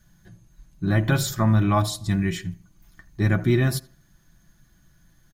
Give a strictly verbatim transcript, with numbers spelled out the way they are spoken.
Letters from a Lost Generation: Their appearance